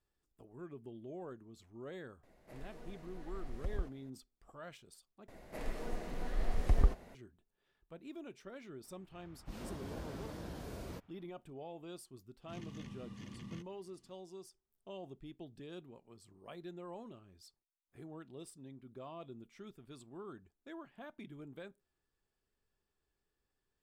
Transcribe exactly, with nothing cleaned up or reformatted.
The word of the Lord was rare, and that Hebrew word rare means precious, like treasured. But even a treasure is sometimes easily overlooked. Leading up to all this was the time of the judges, when Moses tells us all the people did what was right in their own eyes. They weren't listening to God and the truth of his word. They were happy to invent